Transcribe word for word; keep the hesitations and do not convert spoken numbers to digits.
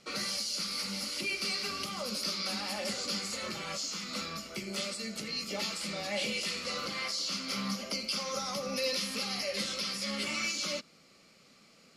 He did the monster mash. It was a graveyard smash. He did the mash. It caught on in a flash.